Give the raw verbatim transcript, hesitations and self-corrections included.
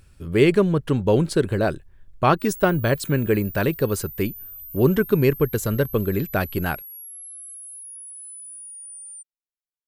வேகம் மற்றும் பவுன்சர்களால் பாகிஸ்தான் பேட்ஸ்மேன்களின் தலைக்கவசத்தை ஒன்றுக்கு மேற்பட்ட சந்தர்ப்பங்களில் தாக்கினார்.